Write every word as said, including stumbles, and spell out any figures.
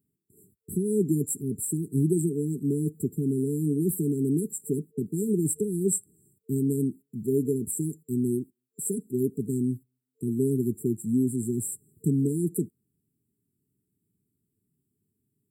Paul gets upset. He doesn't want Mark to come along with him on the next trip, but Barnabas does, and then they get upset and they separate, but then the Lord of the church uses us to mark